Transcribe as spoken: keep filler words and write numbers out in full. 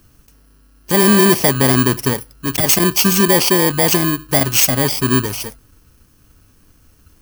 دلم نمیخواد برم دکتر، میترسم چیزی باشه بازم درد سرا شروع بشه.